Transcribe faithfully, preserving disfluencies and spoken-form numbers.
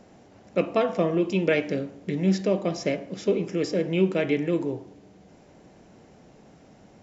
Apart from looking brighter, the new store concept also includes a new Guardian logo.